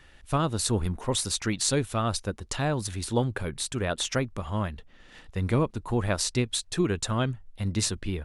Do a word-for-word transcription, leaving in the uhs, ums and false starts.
Father saw him cross the street so fast that the tails of his long coat stood out straight behind, then go up the courthouse steps two at a time and disappear.